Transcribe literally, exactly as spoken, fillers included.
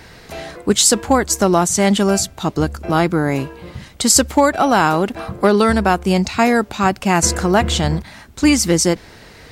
which supports the Los Angeles Public Library. To support Aloud or learn about the entire podcast collection, please visit